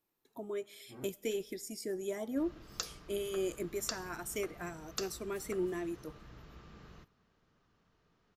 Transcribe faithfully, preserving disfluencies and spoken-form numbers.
como este ejercicio diario eh, empieza a, hacer, a transformarse en un hábito.